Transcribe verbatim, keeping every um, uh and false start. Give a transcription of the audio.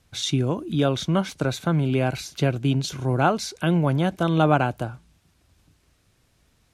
I els nostres familiars jardins rurals han guanyat en la barata.